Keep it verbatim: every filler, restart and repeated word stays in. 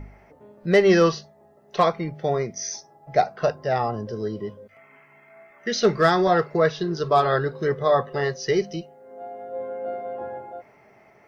Many of those talking points got cut down and deleted. Here's some groundwater questions about our nuclear power plant safety.